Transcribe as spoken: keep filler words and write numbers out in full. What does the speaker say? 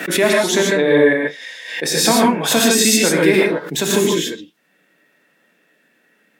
halvfjerds procent af sæsonen, og så til sidst, når det gælder, så fryser de.